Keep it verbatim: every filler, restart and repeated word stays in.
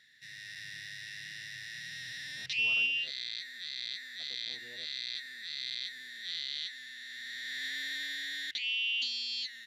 Suaranya berat atau penggeret.